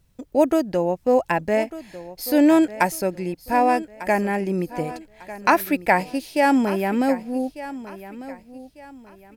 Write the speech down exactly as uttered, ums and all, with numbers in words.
Woɖo dɔwɔƒewo abe Sunon Asogli Power Ghana Limited, Africa xexea me yameŋu